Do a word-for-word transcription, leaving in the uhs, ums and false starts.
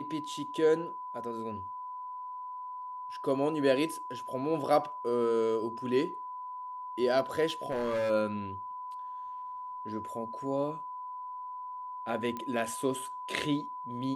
Pepper chicken. Attends deux secondes. Je commande Uber Eats, je prends mon wrap euh, au poulet. Et après, je prends. euh, je prends quoi? Avec la sauce creamy